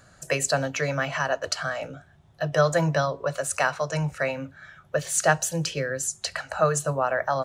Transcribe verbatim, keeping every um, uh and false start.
based on a dream I had at the time, a building built with a scaffolding frame with steps and tiers to compose the water element.